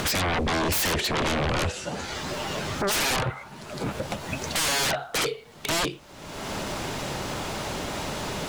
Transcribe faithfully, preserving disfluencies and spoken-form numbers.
something will be safe to begin with. Uh, it, it,